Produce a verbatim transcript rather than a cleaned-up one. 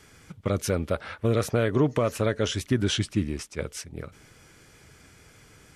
процента. Возрастная группа от сорока шести до шестидесяти оценила.